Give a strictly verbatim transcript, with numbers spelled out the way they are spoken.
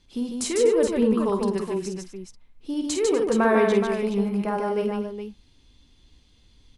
He too had been called to the feast. He too at the marriage of Cana in Galilee.